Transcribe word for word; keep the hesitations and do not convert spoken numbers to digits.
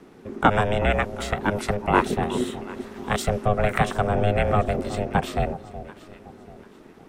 Com a mínim amb cent places, a cent públiques com a mínim el vint-i-cinc per cent.